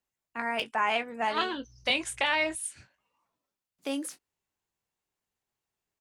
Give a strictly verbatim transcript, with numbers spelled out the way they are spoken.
All right. Bye, everybody. Yeah, thanks, guys. Thanks.